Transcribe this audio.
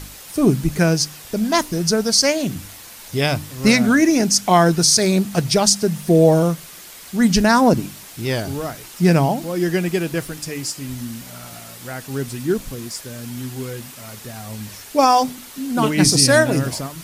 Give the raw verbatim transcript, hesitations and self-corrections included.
food because the methods are the same. Yeah. Right. The ingredients are the same, adjusted for regionality. Yeah. Right. You know? Well, you're going to get a different tasting uh, rack of ribs at your place than you would uh, down Well, not Louisiana necessarily. Or something.